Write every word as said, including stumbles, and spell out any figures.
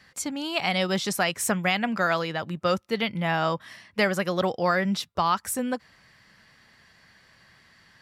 to me. And it was just like some random girly that we both didn't know. There was like a little orange box in the